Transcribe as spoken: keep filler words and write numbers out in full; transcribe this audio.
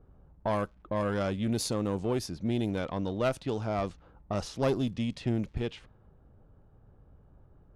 are, are uh, unisono voices, meaning that on the left you'll have a slightly detuned pitch